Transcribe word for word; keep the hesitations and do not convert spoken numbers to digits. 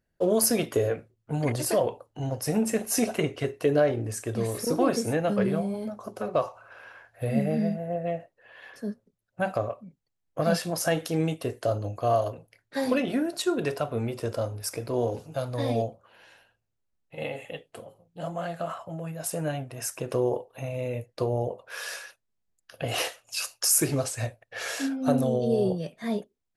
多すぎて、もう実はもう全然ついていけてないんですけいや、ど、すごいですね。なんそうですよかいろんなね。方が、へうんうん。え、そう。なんかはい。私も最近見てたのが、これ はい。YouTube で多分見てたんですけど、あはい。の、えーっと、名前が思い出せないんですけど、えーっと、えーちょっとすいません。うあん、いえいの、え。はい。